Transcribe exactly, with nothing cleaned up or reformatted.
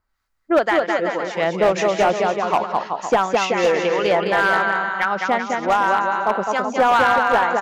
热带的水果全都是需要进口，像是榴莲呐、啊，然后山竹啊，包括香蕉啊，自然